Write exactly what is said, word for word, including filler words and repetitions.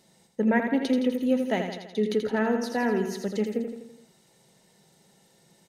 The magnitude of the effect due to clouds varies for different